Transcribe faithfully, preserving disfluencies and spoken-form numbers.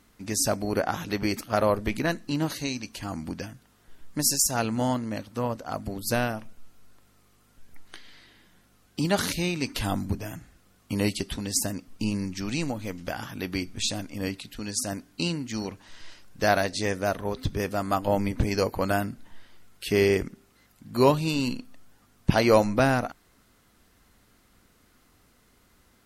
که صبور اهل بیت قرار بگیرن اینا خیلی کم بودن، مثل سلمان، مقداد، ابوذر، اینا خیلی کم بودن. اینایی که تونستن اینجوری محب اهل بیت بشن، اینایی که تونستن اینجور درجه و رتبه و مقامی پیدا کنن که گاهی پیامبر